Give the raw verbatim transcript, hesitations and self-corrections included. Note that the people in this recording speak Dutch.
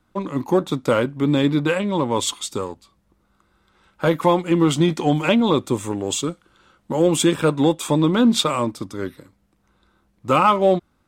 een korte tijd beneden de engelen was gesteld. Hij kwam immers niet om engelen te verlossen, maar om zich het lot van de mensen aan te trekken. Daarom